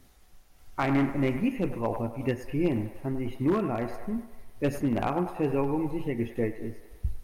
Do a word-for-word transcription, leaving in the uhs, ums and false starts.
Einen Energieverbraucher wie das Gehirn kann sich nur leisten, wessen Nahrungsversorgung sichergestellt ist.